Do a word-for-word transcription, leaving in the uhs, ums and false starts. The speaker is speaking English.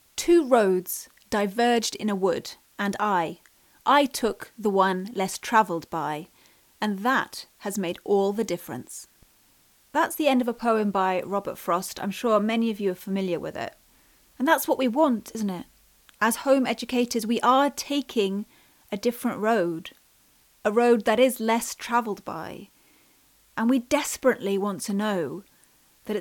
Two roads diverged in a wood, and I, I took the one less travelled by, and that has made all the difference. That's the end of a poem by Robert Frost. I'm sure many of you are familiar with it. And that's what we want, isn't it? As home educators, we are taking a different road, a road that is less travelled by. And we desperately want to know that